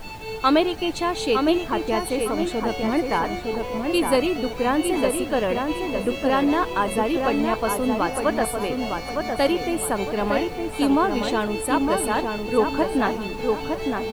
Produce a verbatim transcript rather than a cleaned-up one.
अमेरिकेच्या शेती खात्याचे संशोधक म्हणतात की जरी डुकरांचे लसीकरण डुकरांना आजारी पडण्यापासून वाचवत असले तरी ते संक्रमण किंवा विषाणूचा प्रसार रोखत नाही रोखत नाही